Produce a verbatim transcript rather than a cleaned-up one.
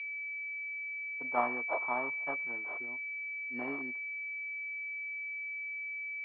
The diet's high fat ratio may